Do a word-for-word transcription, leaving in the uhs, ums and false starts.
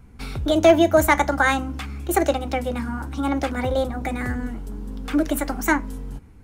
Gi-interview ko sa katong kuan. Kisa ba tinag-interview na ho? Hinga naman itong Marilyn o ganang ambot kinsa itong usa.